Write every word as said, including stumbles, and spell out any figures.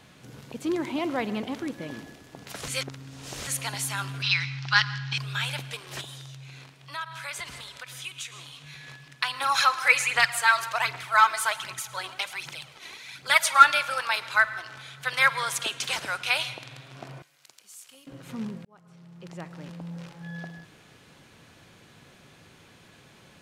It's in your handwriting and everything. This is gonna sound weird, but it might have been me. Not present me, but future me. I know how crazy that sounds, but I promise I can explain everything. Let's rendezvous in my apartment. From there we'll escape together, okay? Escape from what exactly?